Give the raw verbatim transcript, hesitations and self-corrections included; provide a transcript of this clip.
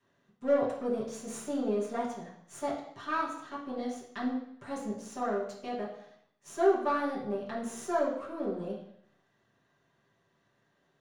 brought with it Cecilia's letter, set past happiness and present sorrow together so violently and so cruelly,